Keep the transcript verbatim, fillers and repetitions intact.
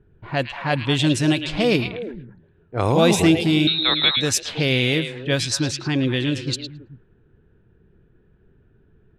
had had visions in a cave. Oh. Boys thinking this cave, Joseph Smith's claiming visions. He's